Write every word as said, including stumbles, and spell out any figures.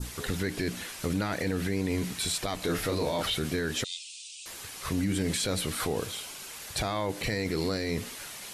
were convicted of not intervening to stop their fellow officer Derek from using excessive force. Tao Kang Elaine